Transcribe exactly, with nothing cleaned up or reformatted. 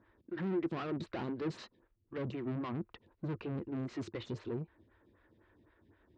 "And if I understand this," Reggie remarked, looking at me suspiciously,